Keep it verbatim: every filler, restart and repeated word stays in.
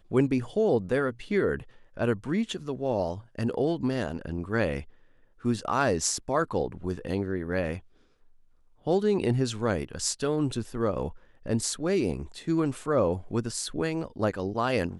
when behold there appeared at a breach of the wall an old man and gray, whose eyes sparkled with angry ray, holding in his right a stone to throw, and swaying to and fro with a swing like a lion